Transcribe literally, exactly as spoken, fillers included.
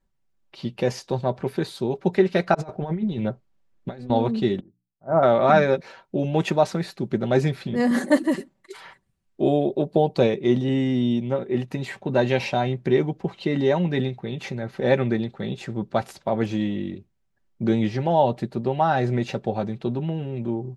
que quer se tornar professor porque ele quer casar com uma menina mais nova que Hum. ele. Ah, ah, é- o motivação estúpida, mas enfim. O, o ponto é, ele, não, ele tem dificuldade de achar emprego porque ele é um delinquente, né? Era um delinquente, participava de gangues de moto e tudo mais, metia porrada em todo mundo.